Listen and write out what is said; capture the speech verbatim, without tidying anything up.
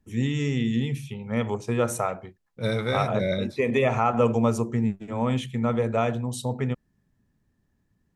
vi, enfim, né? Você já sabe. É A- verdade. Entender errado algumas opiniões que, na verdade, não são opiniões.